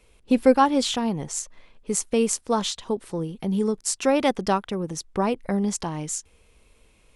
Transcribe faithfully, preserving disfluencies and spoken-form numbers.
He forgot his shyness. His face flushed hopefully, and he looked straight at the doctor with his bright, earnest eyes.